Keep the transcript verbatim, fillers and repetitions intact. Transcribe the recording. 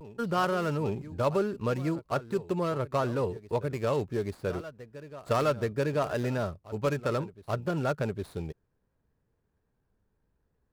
దారాలను డబుల్ మరియు అత్యుత్తమ రకాల్లో ఒకటిగా ఉపయోగిస్తారు. చాలా దగ్గరగా అల్లిన ఉపరితలం అద్దంలా కనిపిస్తుంది.